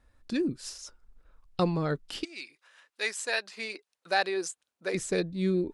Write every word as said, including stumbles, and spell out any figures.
Deuce. A marquis. They said he, that is, they said you